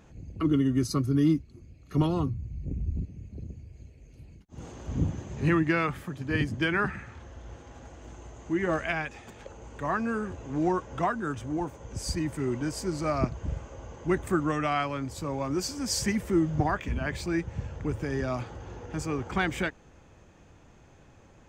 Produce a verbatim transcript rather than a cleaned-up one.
I'm gonna go get something to eat. Come along. And here we go for today's dinner. We are at Gardner Wharf, Gardner's Wharf Seafood. This is uh, Wickford, Rhode Island. So uh, this is a seafood market actually, with a uh, has a clam shack